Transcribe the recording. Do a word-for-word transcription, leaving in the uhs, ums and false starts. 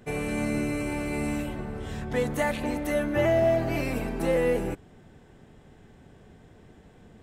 Bedek li temeli